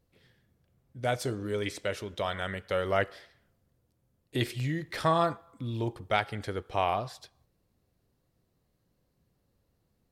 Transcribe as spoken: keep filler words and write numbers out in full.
That's a really special dynamic though. Like, if you can't look back into the past